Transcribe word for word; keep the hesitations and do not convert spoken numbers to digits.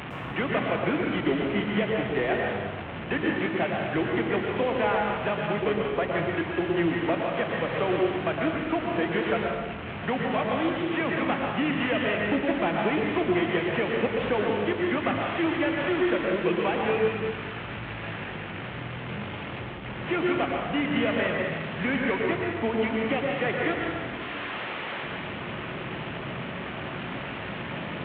Rửa mặt bằng nước nhiệt độ khi gian cùng trẻ. Đến lúc trưởng thành, lỗ chân lông to ra, làm bụi bẩn và nhận định tụ nhiều bám chặt và sâu mà nước không thể rửa sạch. Đột phá mới siêu rửa mặt Nivea cùng các bạn với công nghệ dạng gel thấm sâu giúp rửa mặt siêu nhanh siêu sạch bụi bẩn bã nhờn. Siêu rửa mặt Nivea lựa chọn chất của những chàng trai chất.